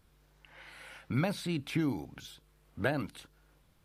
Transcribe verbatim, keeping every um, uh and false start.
Messy tubes, bent,